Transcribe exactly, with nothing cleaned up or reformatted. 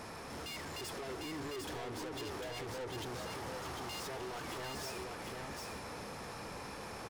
Despite easiest concepts such as vector voltages, satellite counts,